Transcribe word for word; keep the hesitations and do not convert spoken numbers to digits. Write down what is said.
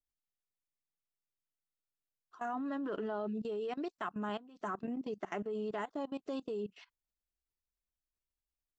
Không, em lựa lờm gì, em biết tập mà em đi tập thì tại vì đã thuê pê tê thì